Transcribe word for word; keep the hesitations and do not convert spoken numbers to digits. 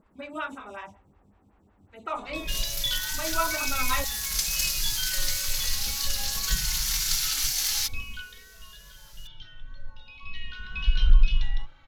ไม่ว่างทำอะไรไม่ต้องไอ้ไม่ว่างทำอะไร